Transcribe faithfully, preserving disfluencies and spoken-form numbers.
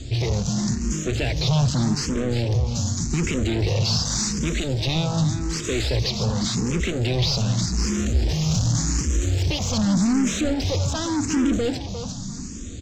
feel with that confidence knowing you can do this. You can do space exploration. You can do science. Space Energy shows that science can be both